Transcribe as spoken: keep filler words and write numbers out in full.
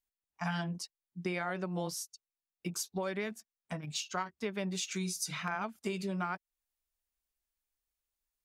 and they are the most exploitive and extractive industries to have. They do not